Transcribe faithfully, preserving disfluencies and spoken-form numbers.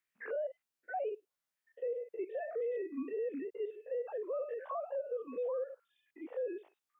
Exactly. I love the concept of more because